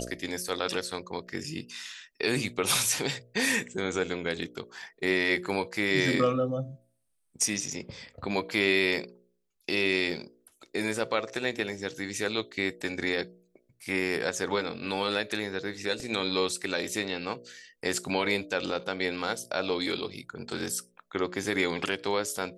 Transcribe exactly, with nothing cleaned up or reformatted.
Es que tienes toda la razón, como que sí. Uy, perdón, se me, se me salió un gallito. Eh, como Y sin que, problema. sí, sí, sí, como que eh, en esa parte la inteligencia artificial lo que tendría que hacer, bueno, no la inteligencia artificial, sino los que la diseñan, ¿no? Es como orientarla también más a lo biológico. Entonces, creo que sería un reto bastante